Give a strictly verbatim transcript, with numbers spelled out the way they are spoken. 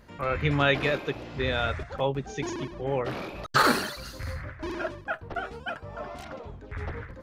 Or he might get the the, uh, the COVID sixty-four.